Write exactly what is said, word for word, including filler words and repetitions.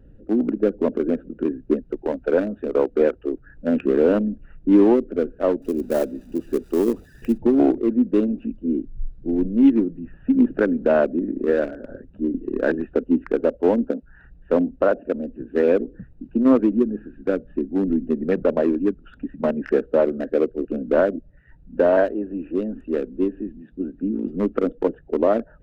Pública, com a presença do presidente do CONTRAN, senhor Alberto Angelani, e outras autoridades do setor, ficou evidente que o nível de sinistralidade é, que as estatísticas apontam são praticamente zero e que não haveria necessidade, segundo o entendimento da maioria dos que se manifestaram naquela oportunidade, da exigência desses dispositivos no transporte escolar